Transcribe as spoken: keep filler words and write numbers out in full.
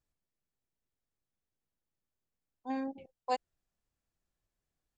Mm, pues